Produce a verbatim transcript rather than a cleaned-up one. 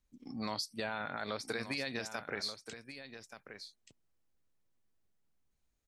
Nos, ya a los tres Nos, días ya está ya a preso. los tres días ya está preso.